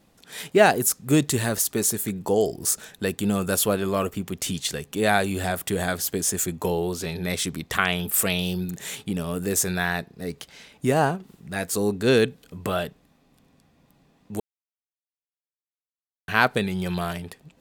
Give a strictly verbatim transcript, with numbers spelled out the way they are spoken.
Yeah, it's good to have specific goals. Like, you know, that's what a lot of people teach. Like, yeah, you have to have specific goals and there should be time frame, you know, this and that. Like, yeah, that's all good, but what happened in your mind?